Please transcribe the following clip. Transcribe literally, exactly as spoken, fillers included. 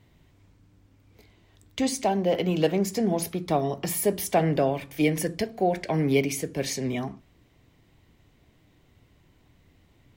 Toestande in die Livingston Hospitaal is substandaard weens 'n tekort aan mediese personeel.